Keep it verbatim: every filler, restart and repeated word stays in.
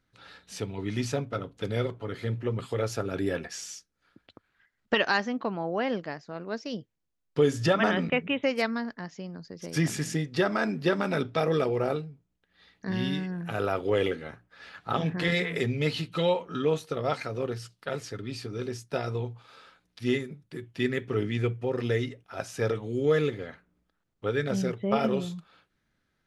Se movilizan para obtener, por ejemplo, mejoras salariales. Pero hacen como huelgas o algo así. Pues Bueno, es que llaman, aquí se llama así, no sé si ahí sí, sí, también. sí, llaman, llaman al paro laboral y Ah, a la huelga. ajá. Aunque en México los trabajadores al servicio del Estado tien- te- tiene prohibido por ley hacer huelga. Pueden ¿En hacer paros, serio?